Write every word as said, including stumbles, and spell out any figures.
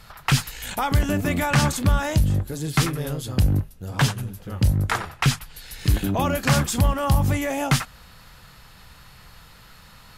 I really think I lost my edge, cause it's females on the whole new throne. All the clerks wanna offer you help,